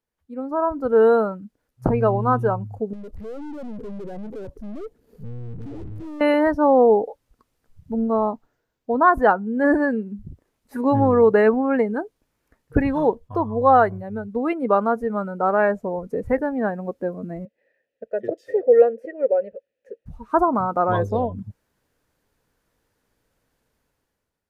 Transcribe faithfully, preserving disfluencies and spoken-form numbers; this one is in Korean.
이런 사람들은 자기가 음. 원하지 않고 뭔가 대응되는 그런 게 많을 것 같은데 그렇게 해서 뭔가 원하지 않는 죽음으로 네. 내몰리는? 그리고 또 아. 뭐가 있냐면 노인이 많아지면은 나라에서 이제 세금이나 이런 것 때문에 약간 처치 곤란 취급을 많이 하잖아 나라에서. 맞아.